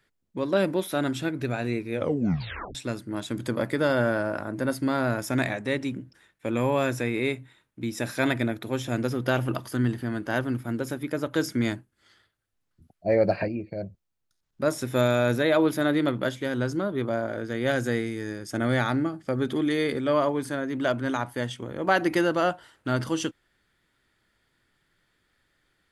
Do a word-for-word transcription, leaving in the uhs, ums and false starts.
والله بص، انا مش هكدب عليك، هي أول مش لازمه عشان بتبقى كده. عندنا اسمها سنه اعدادي، فاللي هو زي ايه، بيسخنك انك تخش هندسه وتعرف الاقسام اللي فيها، ما انت عارف ان في هندسه في كذا قسم يعني. ايوه ده حقيقي فعلا. بس فزي اول سنه دي ما بيبقاش ليها لازمه، بيبقى زيها زي ثانويه عامه، فبتقول ايه اللي هو اول سنه دي لا بنلعب فيها شويه، وبعد كده بقى لما تخش